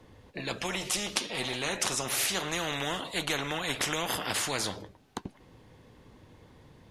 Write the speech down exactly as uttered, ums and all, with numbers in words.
La politique et les lettres en firent néanmoins également éclore à foison.